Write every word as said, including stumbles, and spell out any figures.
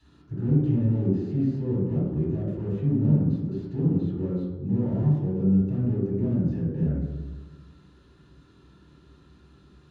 The Grand Canyon would cease so abruptly that for a few moments the stillness was more awful than the thunder of the guns had been.